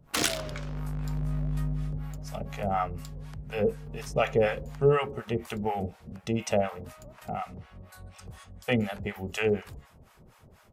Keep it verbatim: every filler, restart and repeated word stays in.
It's like um, the, it's like a real predictable detailing um, thing that people do.